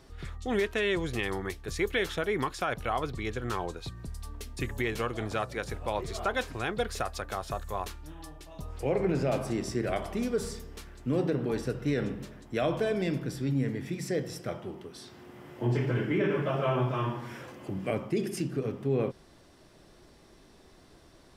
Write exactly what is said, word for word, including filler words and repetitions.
un vietējie uzņēmumi, kas iepriekš arī maksāja prāvas biedra naudas. Cik biedru organizācijās ir palicis tagad, Lembergs atsakās atklāt. Organizācijas ir aktīvas, nodarbojas ar tiem jautājumiem, kas viņiem ir fiksēti statūtos. Un cik tad ir biedru katrā no tām? Tik, cik to